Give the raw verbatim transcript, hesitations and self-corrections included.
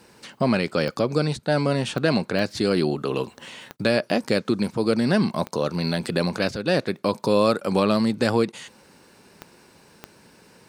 Amerikaiak Afganisztánban, és a demokrácia jó dolog. De el kell tudni fogadni, nem akar mindenki demokrácia, lehet, hogy akar valamit, de hogy